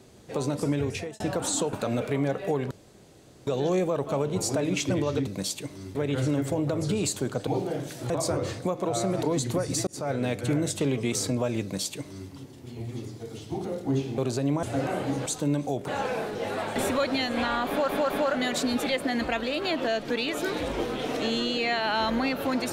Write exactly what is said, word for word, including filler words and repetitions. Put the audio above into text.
Познакомили участников с опытом. Например, Ольга Галоева руководит столичной благотворительностью, благотворительным фондом «Действуй», который занимается вопросами тройства и социальной активности людей с инвалидностью, который занимается собственным опытом. Сегодня на форуме очень интересное направление – это туризм. И мы в фонде